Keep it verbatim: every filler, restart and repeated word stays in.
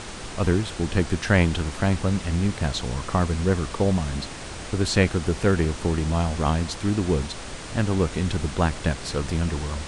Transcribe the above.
Others will take the train to the Franklin and Newcastle or Carbon River coal mines for the sake of the thirty or forty mile rides through the woods and a look into the black depths of the underworld.